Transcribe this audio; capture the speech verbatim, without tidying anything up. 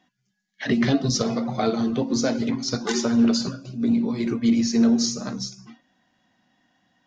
Hari kandi uzava kwa Lando uzagera i Masaka uzanyura Sonatube, Nyabihu, Rubirizi na Busanza.